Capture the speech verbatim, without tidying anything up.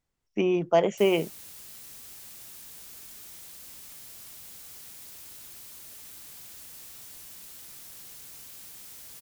Sí, parece,